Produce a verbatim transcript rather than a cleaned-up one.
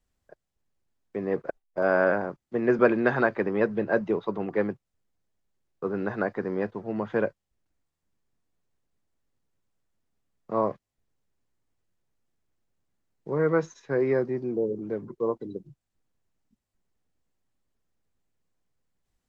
بنبقى آه بالنسبة لان احنا اكاديميات بنأدي قصادهم جامد، قصاد ان احنا اكاديميات وهما فرق. اه وبس هي دي ال- البطولات اللي